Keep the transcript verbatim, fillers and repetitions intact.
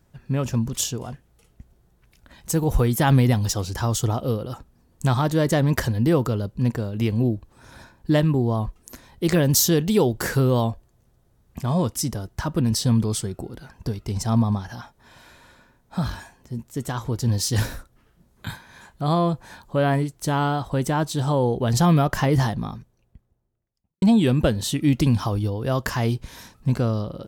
没有全部吃完。结果回家没两个小时，他又说他饿了，然后他就在家里面啃了六个了那个莲雾，莲雾哦，一个人吃了六颗哦。然后我记得他不能吃那么多水果的，对，等一下要骂骂他。啊，这这家伙真的是。然后回来家回家之后，晚上我们要开台嘛。今天原本是预定好有要开那个